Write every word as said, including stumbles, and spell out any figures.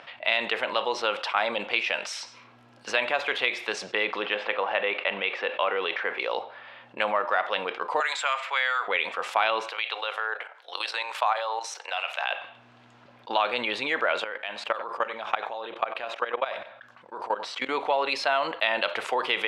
and different levels of time and patience. Zencastr takes this big logistical headache and makes it utterly trivial. No more grappling with recording software, waiting for files to be delivered, losing files, none of that. Log in using your browser and start recording a high-quality podcast right away. Record studio-quality sound and up to four K video